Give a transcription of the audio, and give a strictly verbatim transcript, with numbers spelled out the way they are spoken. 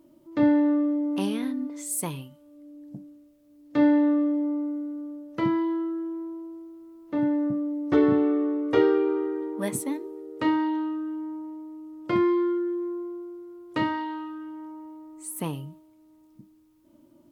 and sing. Listen. Sing.